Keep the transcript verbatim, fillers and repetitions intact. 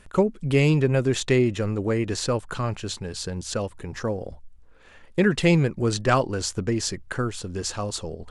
Cope gained another stage on the way to self-consciousness and self-control. Entertainment was doubtless the basic curse of this household.